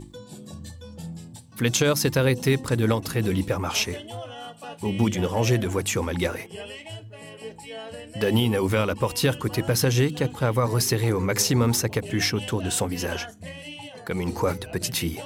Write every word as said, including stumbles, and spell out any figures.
Fletcher s'est arrêté près de l'entrée de l'hypermarché, au bout d'une rangée de voitures mal garées. Danny n'a ouvert la portière côté passager qu'après avoir resserré au maximum sa capuche autour de son visage, comme une coiffe de petite fille.